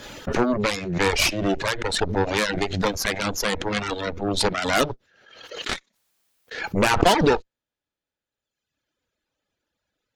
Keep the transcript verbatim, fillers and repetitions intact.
Pour, ben, il va chier les têtes parce que Montréal, le gars qui donne cinquante-cinq points dans un pool, c'est malade. Mais à part de